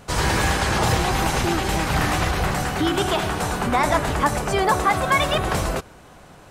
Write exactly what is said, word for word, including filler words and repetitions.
響け、長き白昼の始まりに。